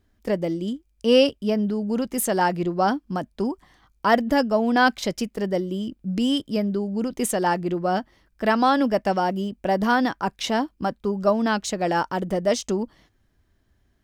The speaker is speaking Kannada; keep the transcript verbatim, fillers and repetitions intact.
ಚಿತ್ರದಲ್ಲಿ ಎ ಎಂದು ಗುರುತಿಸಲಾಗಿರುವ ಮತ್ತು ಅರ್ಧಗೌಣಾಕ್ಷ ಚಿತ್ರದಲ್ಲಿ ಬಿ ಎಂದು ಗುರುತಿಸಲಾಗಿರುವ ಕ್ರಮಾನುಗತವಾಗಿ ಪ್ರಧಾನ ಅಕ್ಷ ಮತ್ತು ಗೌಣಾಕ್ಷಗಳ ಅರ್ಧದಷ್ಟು